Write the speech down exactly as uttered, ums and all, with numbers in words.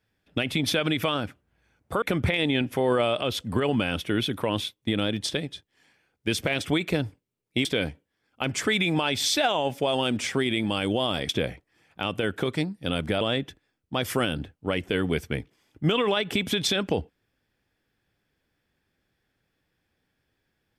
nineteen seventy-five. Per companion for uh, us grill masters across the United States. This past weekend, Easter Day. I'm treating myself while I'm treating my wife. Day. Out there cooking, and I've got Light, my friend, right there with me. Miller Lite keeps it simple.